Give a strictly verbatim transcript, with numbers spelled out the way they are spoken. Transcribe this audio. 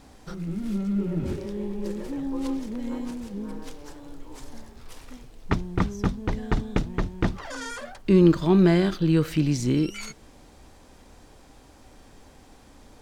Une grand-mère lyophilisée